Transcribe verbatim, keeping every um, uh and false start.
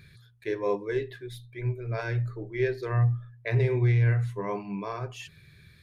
give way to spring-like weather anywhere from March